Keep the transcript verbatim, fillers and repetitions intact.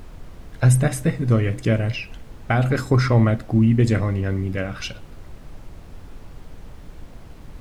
از دست هدایتگرش برق خوشامدگویی به جهانیان میدرخشد.